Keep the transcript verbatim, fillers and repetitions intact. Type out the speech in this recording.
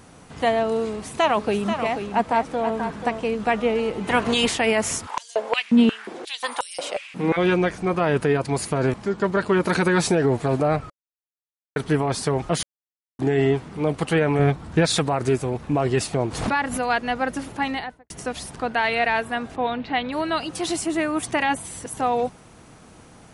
Te starą choinkę, choinkę, a ta to, a ta to takie bardziej drobniejsze jest, ładniej prezentuje się. No jednak nadaje tej atmosfery, tylko brakuje trochę tego śniegu, prawda? Cierpliwością, aż i no, poczujemy jeszcze bardziej tą magię świąt. Bardzo ładne, bardzo fajny efekt to wszystko daje razem w połączeniu, no i cieszę się, że już teraz są